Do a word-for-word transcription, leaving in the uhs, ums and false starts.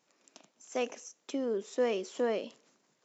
six two 岁岁